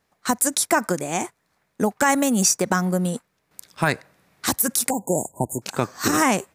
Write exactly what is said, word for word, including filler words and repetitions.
初企画でろっかいめにして番組。はい。初企画。初企画。はい。